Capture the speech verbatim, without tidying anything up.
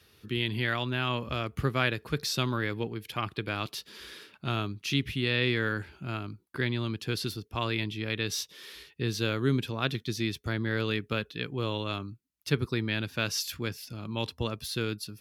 being here. I'll now uh, provide a quick summary of what we've talked about. Um, G P A, or um, granulomatosis with polyangiitis, is a rheumatologic disease primarily, but it will um, typically manifest with uh, multiple episodes of